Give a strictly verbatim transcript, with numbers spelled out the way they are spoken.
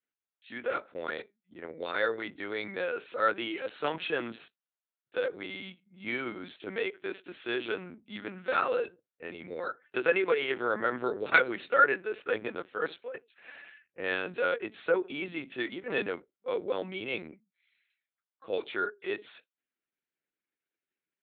to that point, you know, why are we doing this? Are the assumptions that we use to make this decision even valid anymore? Does anybody even remember why we started this thing in the first place? And uh, it's so easy to, even in a, a well-meaning culture, it's